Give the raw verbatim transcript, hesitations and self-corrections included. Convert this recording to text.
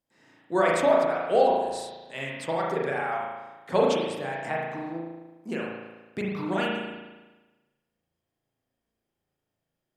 where I talked about all of this and talked about coaches that have, you know, been grinding